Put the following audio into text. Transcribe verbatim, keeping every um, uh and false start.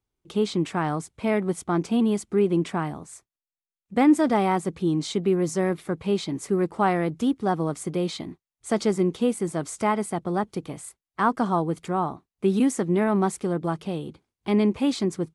medication trials paired with spontaneous breathing trials. Benzodiazepines should be reserved for patients who require a deep level of sedation, such as in cases of status epilepticus, alcohol withdrawal, the use of neuromuscular blockade, and in patients with